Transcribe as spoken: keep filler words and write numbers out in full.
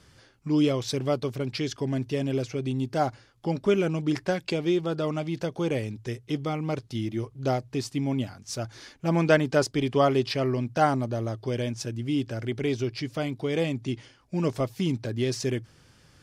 Lui, ha osservato Francesco, mantiene la sua dignità con quella nobiltà che aveva da una vita coerente e va al martirio da testimonianza. La mondanità spirituale ci allontana dalla coerenza di vita, il ripreso ci fa incoerenti, uno fa finta di essere